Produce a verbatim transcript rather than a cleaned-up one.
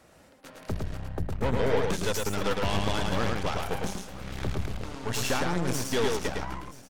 We're more than just another online learning platform. We're shattering the skills gap